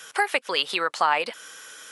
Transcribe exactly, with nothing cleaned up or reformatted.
Perfectly, he replied.